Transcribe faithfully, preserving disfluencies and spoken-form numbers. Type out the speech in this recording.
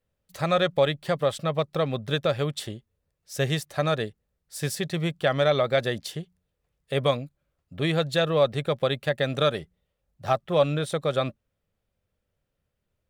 ଯେଉଁ ସ୍ଥାନରେ ପରୀକ୍ଷା ପ୍ରଶ୍ନପତ୍ର ମୁଦ୍ରିତ ହେଉଛି ସେହି ସ୍ଥାନରେ ସିସିଟିଭି କ୍ୟାମେରା ଲଗାଯାଇଛି ଏବଂ ଦୁଇହଜାରରୁ ଅଧିକ ପରୀକ୍ଷା କେନ୍ଦ୍ରରେ ଧାତୁ ଅନ୍ୱେଷକ ଯନ୍ତ୍ର